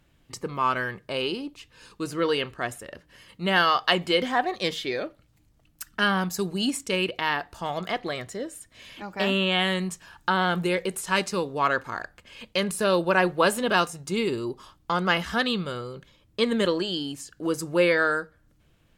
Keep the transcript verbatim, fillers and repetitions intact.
to the modern age was really impressive. Now, I did have an issue. Um, so we stayed at Palm Atlantis, okay. and um, there it's tied to a water park. And so what I wasn't about to do on my honeymoon in the Middle East was wear